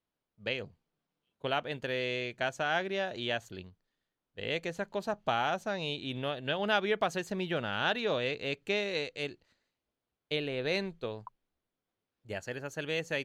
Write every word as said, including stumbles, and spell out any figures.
Veo. Collab entre Casa Agria y Aisling. Ve que esas cosas pasan y, y no, no es una beer para hacerse millonario. Es, es que el, el evento de hacer esa cerveza y